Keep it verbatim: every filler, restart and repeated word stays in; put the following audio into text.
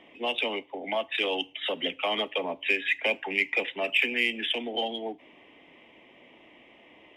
Внасям информация от съблекалната на ЦСКА по никакъв начин и не съм уволнил.